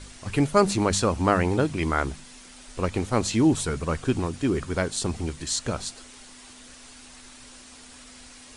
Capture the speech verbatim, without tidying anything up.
I can fancy myself marrying an ugly man, but I can fancy also that I could not do it without something of disgust.